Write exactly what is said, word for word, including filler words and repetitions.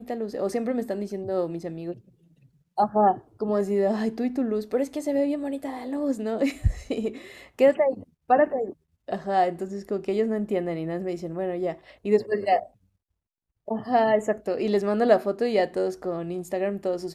luz. O siempre me están diciendo mis amigos, ajá, como decir, ay, tú y tu luz, pero es que se ve bien bonita la luz, ¿no? Sí, quédate ahí, párate ahí. Ajá, entonces como que ellos no entienden y nada más me dicen, bueno, ya. Y después ya, ajá, exacto. Y les mando la foto y ya todos con Instagram, todos sus